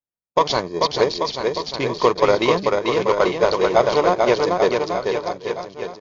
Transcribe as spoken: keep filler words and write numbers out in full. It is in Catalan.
Pocs anys després s'incorporarien localitats de Càrzola i Argentera.